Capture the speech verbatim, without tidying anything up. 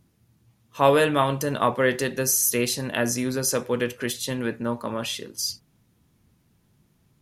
Howell Mountain operated the station as user-supported Christian with no commercials.